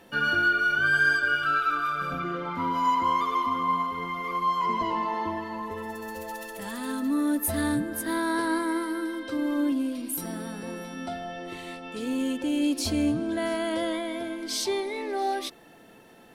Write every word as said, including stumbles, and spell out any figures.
清泪